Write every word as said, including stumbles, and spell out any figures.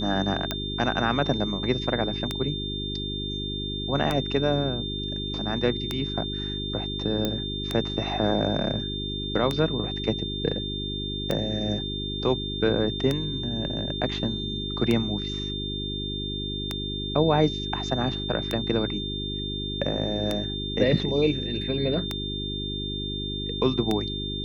انا انا انا انا عامه لما جيت اتفرج على افلام كوري وانا قاعد كده. انا عندي اي بي تي في، فرحت آه، فاتح آه، البراوزر ورحت كاتب آه، توب آه، عشرة آه، اكشن كوريان موفيز، او عايز احسن عشر افلام كده وريني. آه، ده اسمه ايه الف- الفيلم ده؟ اولد بوي.